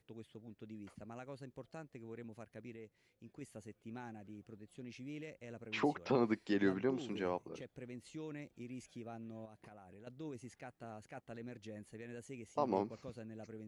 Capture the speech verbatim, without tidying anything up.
questo punto di vista, ma la cosa importante che vorremmo far capire in questa settimana di protezione civile è la prevenzione. Çok tanıdık geliyor biliyor musun cevaplar? C'è prevenzione, i rischi vanno a calare. Laddove si scatta, scatta l'emergenza, viene da sé che si fa qualcosa nella prevenzione.